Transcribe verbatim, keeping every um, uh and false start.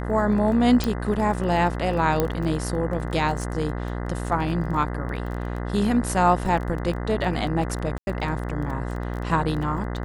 For a moment he could have laughed aloud in a sort of ghastly, defiant mockery. He himself had predicted an unexpected aftermath, had he not?